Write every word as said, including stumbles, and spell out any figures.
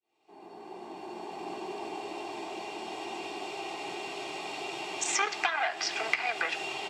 Sid Barrett from Cambridge.